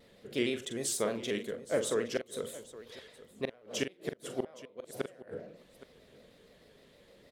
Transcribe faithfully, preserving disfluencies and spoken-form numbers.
gave to his son Jacob. Oh, sorry, Joseph. Now Jacob's well was there.